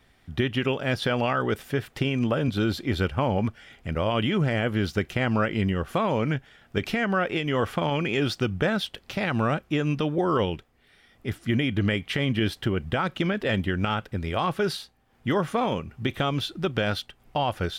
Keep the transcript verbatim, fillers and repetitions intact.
Digital S L R with fifteen lenses is at home, and all you have is the camera in your phone. The camera in your phone is the best camera in the world. If you need to make changes to a document and you're not in the office, your phone becomes the best office